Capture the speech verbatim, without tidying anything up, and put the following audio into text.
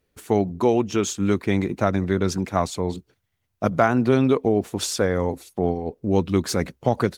for gorgeous looking Italian villas and castles, abandoned or for sale for what looks like pocket